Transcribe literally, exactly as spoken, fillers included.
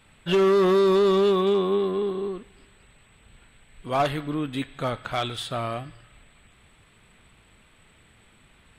वाहिगुरु जी का खालसा